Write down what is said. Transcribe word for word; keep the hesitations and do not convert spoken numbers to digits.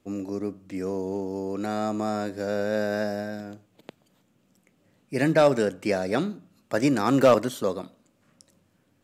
ஓம் குருப்யோ நமக. இரண்டாவது அத்தியாயம் பதினான்காவது ஸ்லோகம்.